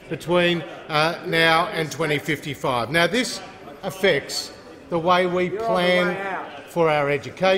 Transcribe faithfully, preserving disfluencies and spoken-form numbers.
between uh, now and twenty fifty-five. Now, this affects the way we plan for our education.